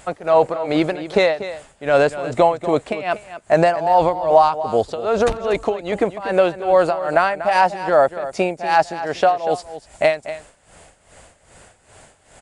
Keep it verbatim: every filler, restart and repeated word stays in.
one can open them, even a kid. You know, this one's going to a camp, and then all of them are lockable. So those are really cool, and you can find those doors on our nine passenger, our fifteen passenger shuttles, and